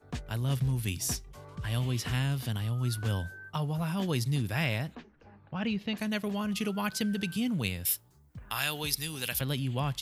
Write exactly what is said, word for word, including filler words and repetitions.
I love movies. I always have and I always will. Oh, well, I always knew that. Why do you think I never wanted you to watch them to begin with? I always knew that if I let you watch